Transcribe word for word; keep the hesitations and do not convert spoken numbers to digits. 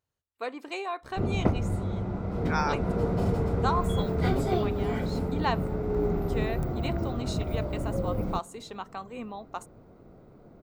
va livrer un premier récit. Ah. Dans son témoignage, il avoue qu'il est retourné chez lui après sa soirée passée chez Marc-André Aymon parce